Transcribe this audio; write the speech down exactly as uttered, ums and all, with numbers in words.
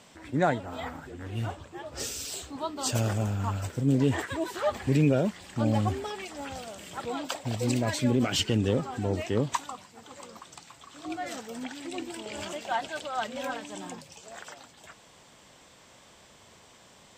비나이다. 여기. 자, 그럼 여기 물인가요? 어. 여기 낚시물이 맛있겠는데요? 먹어볼게요. 앉아서 안 일어나잖아.